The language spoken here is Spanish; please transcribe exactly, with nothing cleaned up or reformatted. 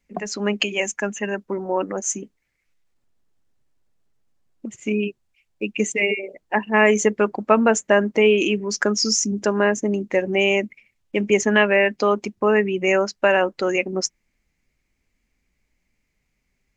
te asumen que ya es cáncer de pulmón o así. Sí, y que se, ajá, y se preocupan bastante y, y buscan sus síntomas en internet y empiezan a ver todo tipo de videos para autodiagnosticar.